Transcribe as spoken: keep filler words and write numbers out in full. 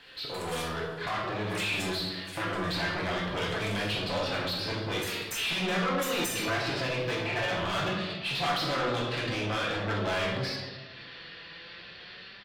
or cognitive issues, I don't remember exactly how he put it, but he mentions Alzheimer's specifically. She never really addresses anything head on. She talks about her lymphedema in her legs.